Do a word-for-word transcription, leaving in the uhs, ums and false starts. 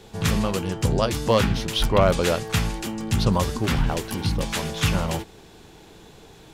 Remember to hit the like button, subscribe. I got some other cool how-to stuff on this channel.